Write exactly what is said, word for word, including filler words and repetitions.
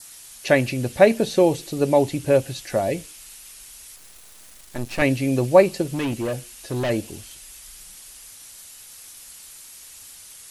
changing the paper source to the multi-purpose tray, and changing the weight of media to labels.